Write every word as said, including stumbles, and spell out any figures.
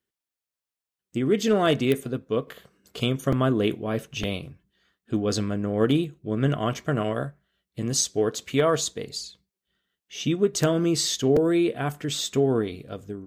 The original idea for the book came from my late wife, Jane, who was a minority woman entrepreneur in the sports P R space. She would tell me story after story of the